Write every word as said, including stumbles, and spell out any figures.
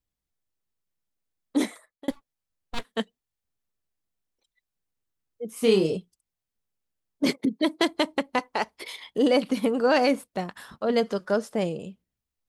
Sí. Le tengo esta. ¿O le toca a usted?